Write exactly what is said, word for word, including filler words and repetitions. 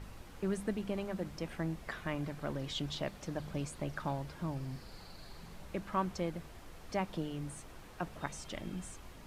It was the beginning of a different kind of relationship to the place they called home. It prompted decades of questions.